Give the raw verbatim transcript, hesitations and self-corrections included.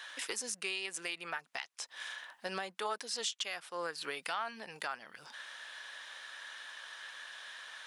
My face is gay as Lady Macbeth, and my daughter's as cheerful as Rhaegon and Goneril.